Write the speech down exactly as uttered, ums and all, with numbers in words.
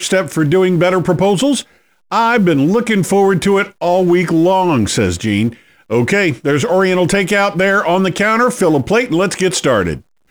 step for doing better proposals? I've been looking forward to it all week long, says Gene. Okay, there's Oriental Takeout there on the counter. Fill a plate and let's get started.